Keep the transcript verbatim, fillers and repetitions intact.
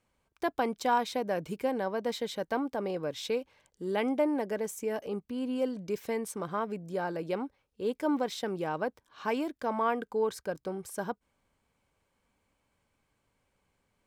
सप्तपञ्चाशदधिक नवदशशतं तमे वर्षे लण्डन् नगरस्य इम्पीरियल् डिफेन्स् महाविद्यालयम् एकं वर्षं यावत् हायर् कमाण्ड् कोर्स् कर्तुं सः